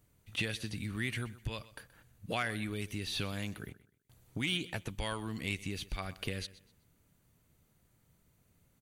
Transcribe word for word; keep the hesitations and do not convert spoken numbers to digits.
suggested that you read her book, Why Are You Atheists So Angry? We at the Barroom Atheist Podcast